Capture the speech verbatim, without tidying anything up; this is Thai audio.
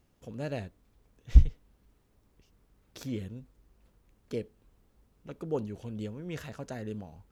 ผมได้แต่ เขียนเก็บแล้วก็บ่นอยู่คนเดียวไม่มีใครเข้าใจเลยหมอ